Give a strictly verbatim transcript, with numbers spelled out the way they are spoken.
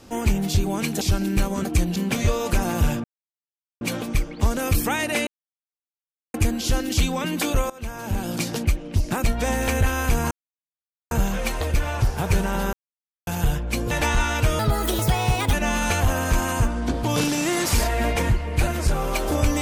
Morning, she want attention, I want attention to yoga. On a Friday, attention, she want to roll out. I better, I better.